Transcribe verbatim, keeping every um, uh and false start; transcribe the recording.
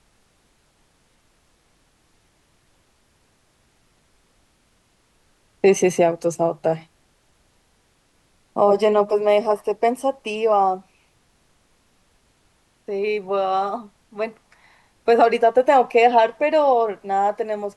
Sí, sí, sí, autosabotaje. Oye, no, pues me dejaste pensativa. Sí, voy a- bueno, pues ahorita te tengo que dejar, pero nada, tenemos